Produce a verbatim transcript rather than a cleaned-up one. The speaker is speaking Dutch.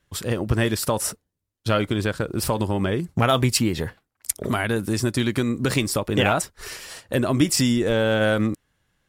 op een hele stad zou je kunnen zeggen, het valt nog wel mee. Maar de ambitie is er. Maar dat is natuurlijk een beginstap inderdaad. Ja. En de ambitie uh,